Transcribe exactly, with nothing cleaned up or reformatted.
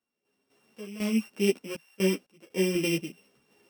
The man's gift was sent to the old lady.